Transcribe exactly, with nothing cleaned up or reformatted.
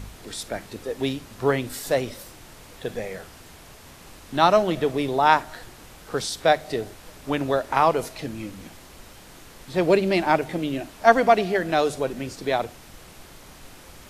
perspective, that we bring faith to bear. Not only do we lack perspective when we're out of communion. You say, what do you mean out of communion? Everybody here knows what it means to be out of